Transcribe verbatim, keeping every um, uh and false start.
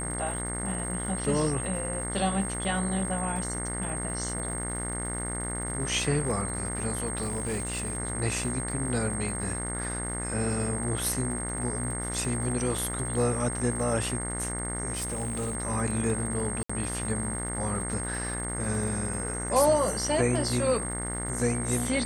burada. Yani hafif Doğru. e, dramatik yanları da var süt kardeşlerin. Bu şey vardı, biraz o da belki şeydir. Neşeli Günler miydi? Ee, Muhsin, Mu- şey Münir Özkul'la Adile Naşit, işte onların ailelerinin olduğu bir film vardı. Ee, O şey mi zengin, şu zengin sirk